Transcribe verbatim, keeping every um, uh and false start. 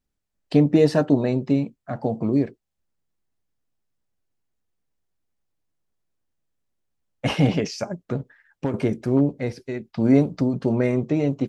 ¿Qué empieza tu mente a concluir? Exacto, porque tú, es, eh, tú iden- tu, tu mente identifica